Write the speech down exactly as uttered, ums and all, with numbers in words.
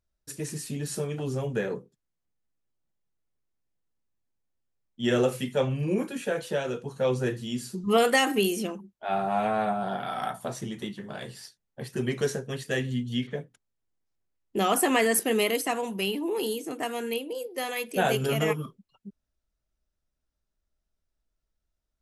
que esses filhos são ilusão dela. E ela fica muito chateada por causa disso. WandaVision. Ah, facilitei demais. Mas também com essa quantidade de dica. Nossa, mas as primeiras estavam bem ruins, não estavam nem me dando a Ah, entender que não, era. não,